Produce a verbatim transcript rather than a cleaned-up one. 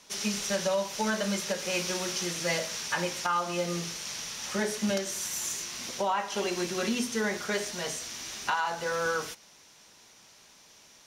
pizza dough for the Mistaccheggio, which is a, an Italian Christmas. Well, actually, we do it Easter and Christmas. Uh, they're